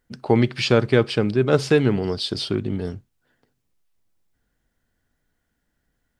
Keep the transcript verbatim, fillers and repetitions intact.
komik bir şarkı yapacağım diye ben sevmiyorum onu, açıkçası söyleyeyim yani.